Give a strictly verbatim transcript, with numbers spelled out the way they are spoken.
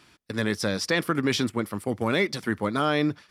And then it says Stanford admissions went from four point eight to three point nine.